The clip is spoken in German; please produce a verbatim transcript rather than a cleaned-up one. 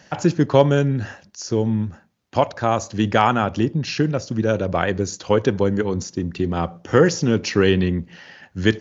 Herzlich willkommen zum Podcast Veganer Athleten. Schön, dass du wieder dabei bist. Heute wollen wir uns dem Thema Personal Training widmen.